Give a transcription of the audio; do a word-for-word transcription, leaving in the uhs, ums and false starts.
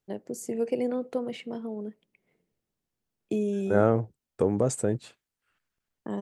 Não é possível que ele não toma chimarrão, né? E. Não, tomo bastante.